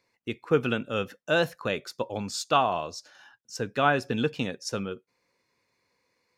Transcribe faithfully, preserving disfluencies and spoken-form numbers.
the equivalent of earthquakes, but on stars. So Gaia's been looking at some of